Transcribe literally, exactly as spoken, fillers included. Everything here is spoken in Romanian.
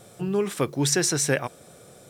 Domnul făcuse să se